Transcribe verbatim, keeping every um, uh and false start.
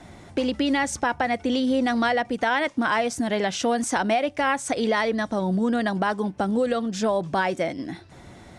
Pilipinas papanatilihin ng malapitan at maayos na relasyon sa Amerika sa ilalim ng pamumuno ng bagong Pangulong Joe Biden.